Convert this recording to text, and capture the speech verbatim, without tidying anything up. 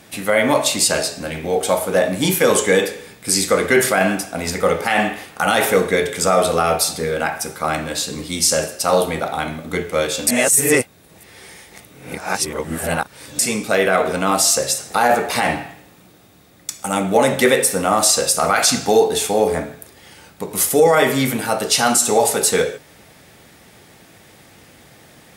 Thank you very much, he says, and then he walks off with it, and he feels good because he's got a good friend and he's got a pen, and I feel good because I was allowed to do an act of kindness, and he says, tells me that I'm a good person. Scene played out with a narcissist. I have a pen and I want to give it to the narcissist. I've actually bought this for him, but before I've even had the chance to offer to it,